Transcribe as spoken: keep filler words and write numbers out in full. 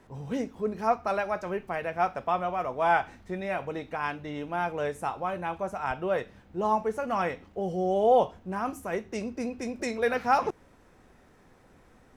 โอ้ยคุณครับตอนแรกว่าจะไม่ไปนะครับแต่ป้าแม่บ้านบอกว่าที่นี่บริการดีมากเลยสระว่ายน้ำก็สะอาดด้วยลองไปสักหน่อยโอ้โหน้ำใสติ๋งติ๋งติ๋งติ๋งเลยนะครับ